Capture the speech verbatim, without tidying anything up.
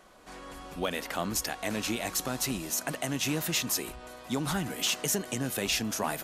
When it comes to energy expertise and energy efficiency, Jungheinrich is an innovation driver.